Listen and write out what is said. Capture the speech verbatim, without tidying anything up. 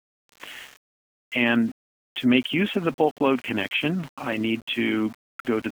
And to make use of the bulk load connection, I need to go to